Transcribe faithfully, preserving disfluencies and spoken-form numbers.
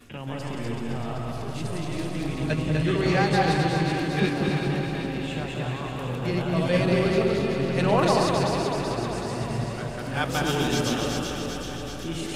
Your reaction in order. Absolutely.